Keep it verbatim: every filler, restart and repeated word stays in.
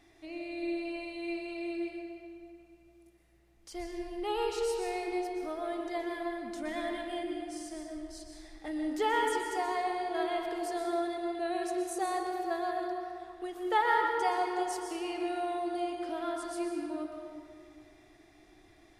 Tenacious rain is pouring down, drowning in the sense. And as you die, life goes on, immersed inside the flood. Without doubt, this fever only causes you more